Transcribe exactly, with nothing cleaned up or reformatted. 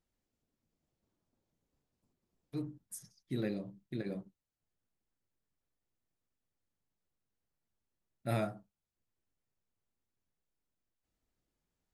Putz, que legal, que legal. Aham.